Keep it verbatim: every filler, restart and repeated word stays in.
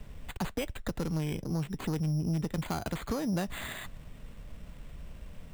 аспект, который мы, может быть, сегодня не до конца раскроем, да,